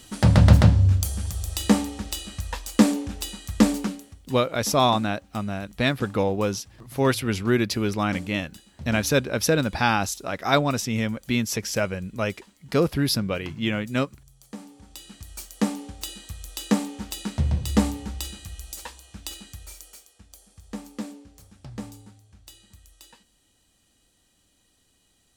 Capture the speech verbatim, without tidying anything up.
What I saw on that on that Bamford goal was Forster was rooted to his line again. And I've said I've said in the past, like, I want to see him being six seven, like, go through somebody, you know, no.